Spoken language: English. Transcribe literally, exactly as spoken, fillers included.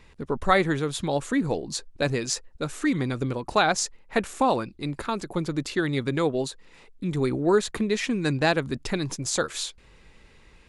The proprietors of small freeholds, that is, the freemen of the middle class, had fallen, in consequence of the tyranny of the nobles, into a worse condition than that of the tenants and serfs.